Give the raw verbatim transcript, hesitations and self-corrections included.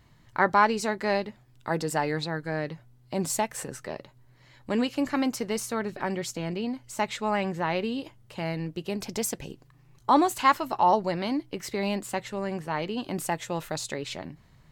Our bodies are good, our desires are good, and sex is good. When we can come into this sort of understanding, sexual anxiety can begin to dissipate. Almost half of all women experience sexual anxiety and sexual frustration.